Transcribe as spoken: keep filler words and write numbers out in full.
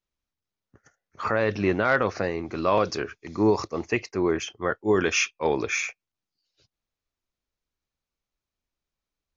Chreid Leonardo féin go láidir i gcumhacht an phictiúir mar uirlis eolais.